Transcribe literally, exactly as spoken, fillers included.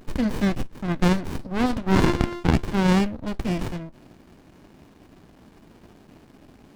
World War Two location.